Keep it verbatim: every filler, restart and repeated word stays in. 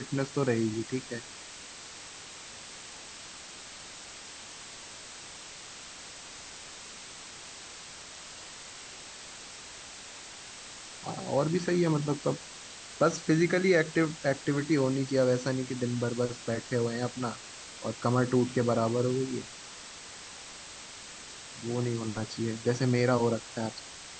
Fitness तो रहेगी, ठीक है। हाँ, और भी सही है मतलब तब। बस फिजिकली एक्टिव एक्टिविटी होनी चाहिए, वैसा नहीं कि दिन भर बस बैठे हुए हैं अपना और कमर टूट के बराबर हो गई है। वो नहीं होना चाहिए जैसे मेरा हो रखा है आज।